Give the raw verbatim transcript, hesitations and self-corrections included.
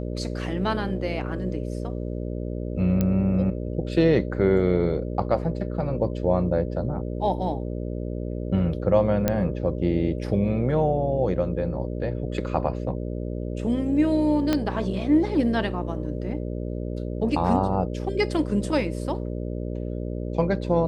혹시 갈 만한 데 아는 데 있어? 음, 혹시 그, 아까 산책하는 거 좋아한다 했잖아. 어, 어. 음, 그러면은 저기 종묘 이런 데는 어때? 혹시 가봤어? 종묘는 나 옛날 옛날에 가봤는데. 거기 근처, 아, 청계천 근처에 있어? 청계천